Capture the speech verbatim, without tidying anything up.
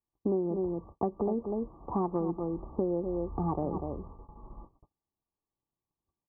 Nid, eglwys, cafwyd, sef, arw.